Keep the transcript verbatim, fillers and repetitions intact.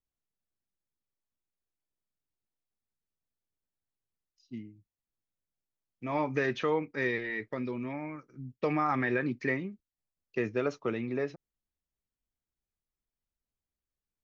Sí. No, de hecho, eh, cuando uno toma a Melanie Klein, que es de la escuela inglesa,